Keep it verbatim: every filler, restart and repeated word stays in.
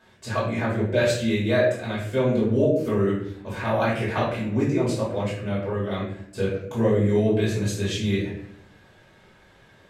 to help you have your best year yet. And I filmed a walkthrough of how I can help you with the Unstoppable Entrepreneur Program to grow your business this year.